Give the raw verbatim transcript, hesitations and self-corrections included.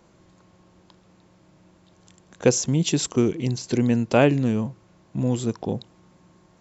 космическую инструментальную музыку